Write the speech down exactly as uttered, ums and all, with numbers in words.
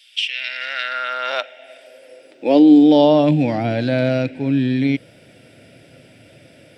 شاء والله على كل